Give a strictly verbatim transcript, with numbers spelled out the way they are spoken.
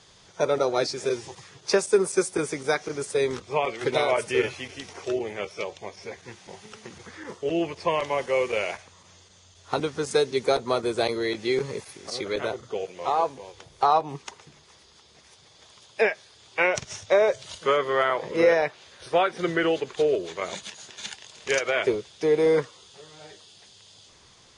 I don't know why she says Cheston's sister is exactly the same. I have no idea. She keeps calling herself my second mom. All the time I go there. one hundred percent your godmother's angry at you if I she read that. Um, um. Uh, uh, uh, Further out. Yeah. It's right to the middle of the pool. About. Yeah, there. Do, do, do.